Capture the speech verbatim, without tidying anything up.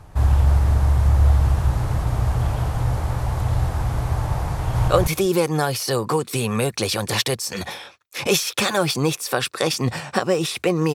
Und die werden euch so gut wie möglich unterstützen. Ich kann euch nichts versprechen, aber ich bin mir